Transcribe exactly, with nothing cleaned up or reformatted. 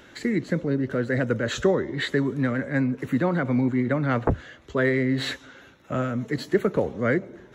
succeed simply because they have the best stories. They, you know, and if you don't have a movie, you don't have plays, um, it's difficult, right?